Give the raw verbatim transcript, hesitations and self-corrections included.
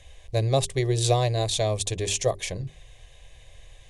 then must we resign ourselves to destruction?